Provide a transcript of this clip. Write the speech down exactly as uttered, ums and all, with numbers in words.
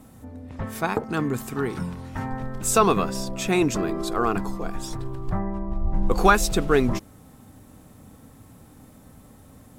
Fact number three. Some of us, changelings, are on a quest. A quest to bring